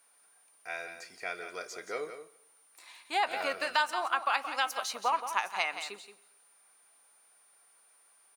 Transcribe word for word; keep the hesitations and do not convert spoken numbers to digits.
and he kind of lets her go. Yeah, because um, that's all. But I think that's what she wants out of him. She